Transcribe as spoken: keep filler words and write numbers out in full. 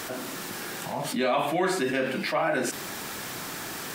Awesome. Yeah, I forced the hip to try to